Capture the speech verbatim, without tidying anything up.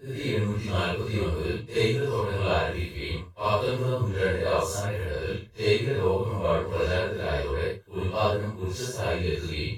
എണ്ണൂറ്റി നാൽപ്പത്തി ഒൻപതിൽ തേയില തോട്ടങ്ങൾ ആരംഭിക്കുകയും പത്തൊൻപതാം നൂറ്റാണ്ടിന്റെ അവസാന ഘട്ടത്തിൽ തേയില ലോകമെമ്പാടും പ്രചാരത്തിലായതോടെ ഉൽപാദനം ഉച്ചസ്ഥായിലെത്തുകയും